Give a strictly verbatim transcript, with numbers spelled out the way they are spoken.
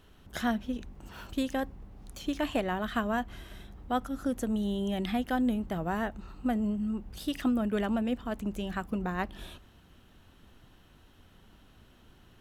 ค่ะพี่พี่ก็พี่ก็เห็นแล้วล่ะค่ะว่าว่าก็คือจะมีเงินให้ก้อนหนึ่งแต่ว่ามันที่คำนวณดูแล้วมันไม่พอจริงๆค่ะคุณบาส